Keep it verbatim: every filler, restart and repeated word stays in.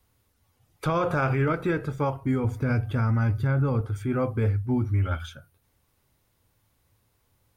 تا تغییراتی اتفاق بیفتد که عملکرد عاطفی را بهبود میبخشد.